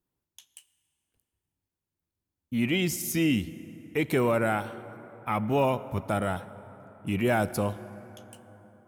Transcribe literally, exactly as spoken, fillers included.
Iri isii ekewara abụọ pụtara iri atọ.